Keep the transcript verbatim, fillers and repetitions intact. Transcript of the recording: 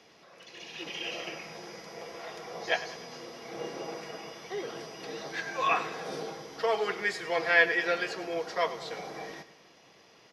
Yeah. Anyway. Tribal with this with one hand is a little more troublesome.